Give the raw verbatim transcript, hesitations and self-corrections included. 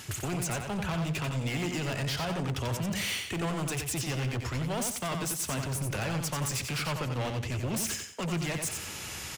Zum frühen Zeitpunkt haben die Kardinäle ihre Entscheidung getroffen. Der neunundsechzigjährige Prevost war bis zweitausenddreiundzwanzig Bischof im Norden Perus und wird jetzt